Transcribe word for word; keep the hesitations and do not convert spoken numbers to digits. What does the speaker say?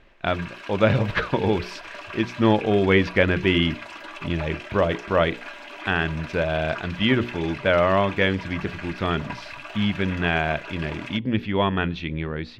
Um, although, of course, it's not always going to be, you know, bright, bright and uh, and beautiful. There are going to be difficult times, even uh, you know, even if you are managing your O C